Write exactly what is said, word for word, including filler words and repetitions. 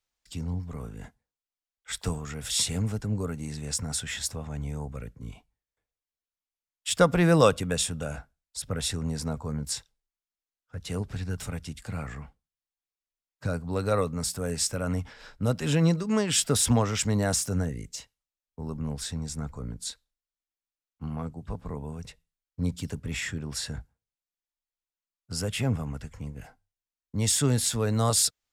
Скинул брови. Что, уже всем в этом городе известно о существовании оборотней? «Что привело тебя сюда?» — спросил незнакомец. «Хотел предотвратить кражу». «Как благородно с твоей стороны. Но ты же не думаешь, что сможешь меня остановить?» — улыбнулся незнакомец. «Могу попробовать», — Никита прищурился. «Зачем вам эта книга?» «Не суй свой нос